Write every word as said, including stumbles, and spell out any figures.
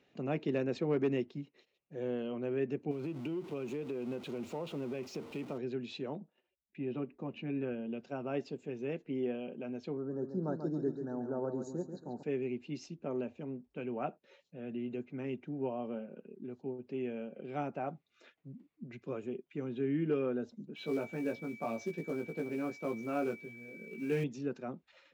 partenaire qui est la Nation Wabanaki. Euh, on avait déposé deux projets de Natural Force, on avait accepté par résolution. Puis eux autres continuaient, le, le travail se faisait. Puis euh, la Nation Wabanaki manquait des documents. On voulait avoir des sites, parce qu'on fait vérifier ici par la firme de l'O A P, euh, les documents et tout, voir euh, le côté euh, rentable du projet. Puis on les a eu là, la, sur la fin de la semaine passée, fait qu'on a fait une réunion extraordinaire là, lundi le trente.